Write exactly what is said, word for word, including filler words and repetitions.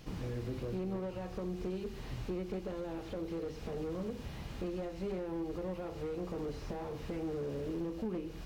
Il nous le racontait, il était dans la frontière espagnole et il y avait un gros ravin comme ça, enfin une coulée.